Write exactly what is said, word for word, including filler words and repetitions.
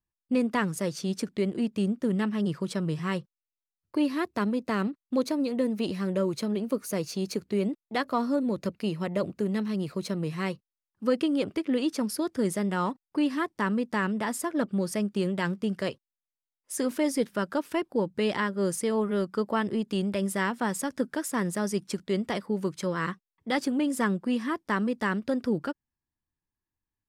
nền tảng giải trí trực tuyến uy tín từ năm hai nghìn không trăm mười hai. Q H tám mươi tám, một trong những đơn vị hàng đầu trong lĩnh vực giải trí trực tuyến, đã có hơn một thập kỷ hoạt động từ năm hai nghìn không trăm mười hai. Với kinh nghiệm tích lũy trong suốt thời gian đó, Q H tám mươi tám đã xác lập một danh tiếng đáng tin cậy. Sự phê duyệt và cấp phép của P A G C O R, cơ quan uy tín đánh giá và xác thực các sàn giao dịch trực tuyến tại khu vực châu Á, đã chứng minh rằng Q H tám mươi tám tuân thủ các